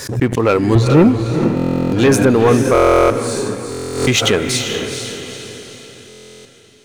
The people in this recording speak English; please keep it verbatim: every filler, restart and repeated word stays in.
people are Muslim, less than one percent Christians.